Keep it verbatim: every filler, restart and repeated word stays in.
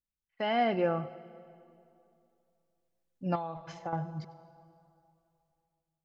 Sério? Nossa,